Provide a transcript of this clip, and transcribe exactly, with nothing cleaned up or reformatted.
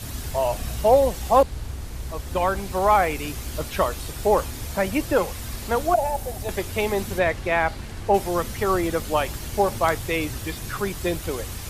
a whole host of garden variety of chart support. How you doing? Now what happens if it came into that gap over a period of like four or five days, just creeped into it?